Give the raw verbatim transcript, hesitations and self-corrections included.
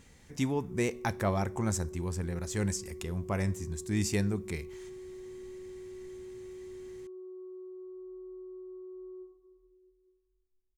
objetivo de acabar con las antiguas celebraciones. Y aquí hago un paréntesis, no estoy diciendo que